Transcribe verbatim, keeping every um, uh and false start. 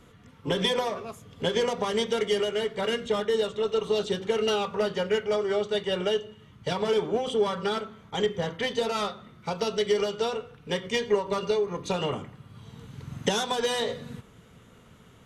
नदीला नदीला पाणी तर गेलं नाही, करंट शॉर्टेज असलं तर सुद्धा शेतकऱ्यांना आपला जनरेटर लावून व्यवस्था केली नाही, ह्यामुळे ऊस वाढणार आणि फॅक्टरी चारा हातात गेलं तर नक्कीच लोकांचं नुकसान होणार। त्यामध्ये